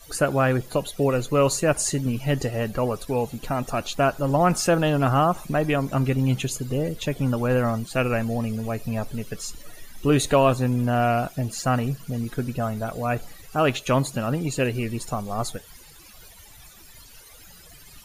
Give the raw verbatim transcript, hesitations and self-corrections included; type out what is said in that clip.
Looks that way with Top Sport as well. South Sydney head-to-head, one dollar twelve. You can't touch that. The line's seventeen and a half. Maybe I'm, I'm getting interested there. Checking the weather on Saturday morning and waking up, and if it's blue skies and uh, and sunny, then you could be going that way. Alex Johnston, I think you said it here this time last week.